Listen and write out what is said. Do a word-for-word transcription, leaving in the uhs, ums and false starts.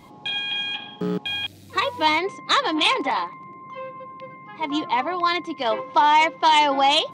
Hi friends, I'm Amanda. Have you ever wanted to go far, far away?